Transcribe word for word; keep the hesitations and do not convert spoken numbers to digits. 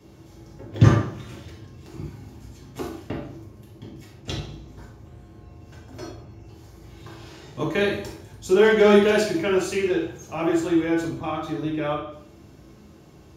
Okay, so there you go. You guys can kind of see that obviously we had some epoxy leak out